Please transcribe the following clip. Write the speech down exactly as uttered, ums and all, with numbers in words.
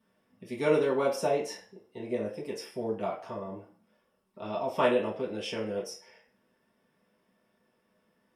If you go to their website, and again, I think it's Ford dot com, uh, I'll find it and I'll put it in the show notes.